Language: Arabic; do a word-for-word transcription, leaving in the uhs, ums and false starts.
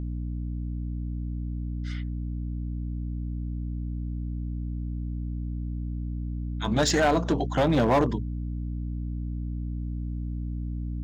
طب ماشي، ايه علاقته باوكرانيا برضه؟